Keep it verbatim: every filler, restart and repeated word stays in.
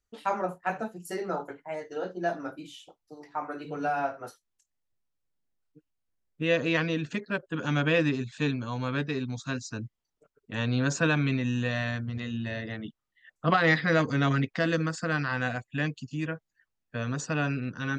الحمراء حتى في السينما وفي الحياه دلوقتي لا، مفيش الخطوط الحمراء دي كلها اتمسحت. هي يعني الفكرة بتبقى مبادئ الفيلم أو مبادئ المسلسل. يعني مثلا من ال من ال يعني طبعا يعني احنا لو لو هنتكلم مثلا على أفلام كتيرة، فمثلا أنا